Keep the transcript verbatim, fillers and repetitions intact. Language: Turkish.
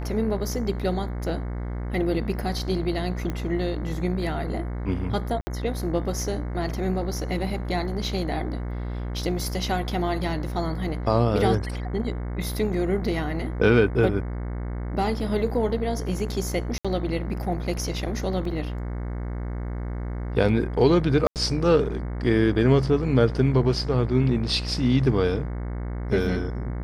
Tim'in babası diplomattı. Hani böyle birkaç dil bilen, kültürlü, düzgün bir aile. Hı hı. Hatta hatırlıyor musun, babası, Meltem'in babası eve hep geldiğinde şey derdi. İşte Müsteşar Kemal geldi falan, hani Aa, biraz evet. da kendini üstün görürdü yani. Evet, evet. Belki Haluk orada biraz ezik hissetmiş olabilir, bir kompleks yaşamış olabilir. Yani olabilir. Aslında e, benim hatırladığım Meltem'in babasıyla Haluk'un ilişkisi iyiydi bayağı. E,